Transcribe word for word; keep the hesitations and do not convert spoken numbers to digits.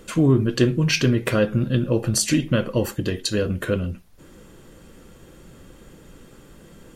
Tool, mit dem Unstimmigkeiten in OpenStreetMap aufgedeckt werden können.